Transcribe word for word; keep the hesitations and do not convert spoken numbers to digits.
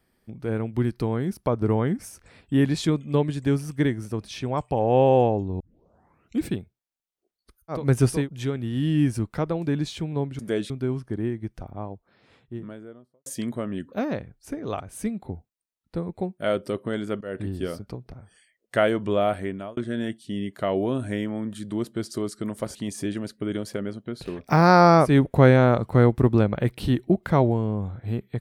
eram bonitões, padrões, e eles tinham o nome de deuses gregos, então tinham Apolo, enfim. Ah, tô, mas eu tô... sei Dionísio, cada um deles tinha um nome de um deus grego e tal. E... Mas eram só cinco, amigo. É, sei lá, cinco? Então, eu com... É, eu tô com eles abertos aqui, ó. Isso, então tá. Caio Blá, Reinaldo Gianecchini, Cauã Raymond, de duas pessoas que eu não faço quem seja, mas que poderiam ser a mesma pessoa. Ah, sei qual é, a, qual é o problema. É que o Cauã... É